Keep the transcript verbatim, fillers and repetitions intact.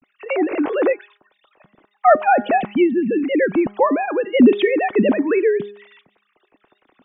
Our podcast uses an interview format with industry and academic leaders.